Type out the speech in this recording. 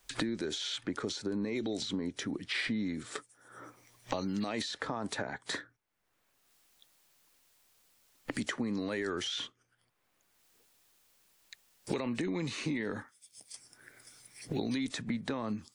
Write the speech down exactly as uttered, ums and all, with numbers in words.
do this because it enables me to achieve a nice contact between layers. What I'm doing here will need to be done